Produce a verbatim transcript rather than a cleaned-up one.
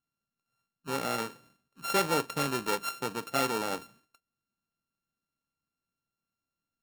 there are several candidates for the title of